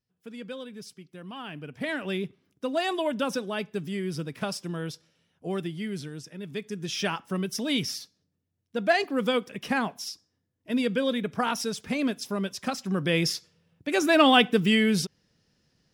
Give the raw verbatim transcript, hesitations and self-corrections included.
for the ability to speak their mind. But apparently, the landlord doesn't like the views of the customers or the users and evicted the shop from its lease. The bank revoked accounts and the ability to process payments from its customer base because they don't like the views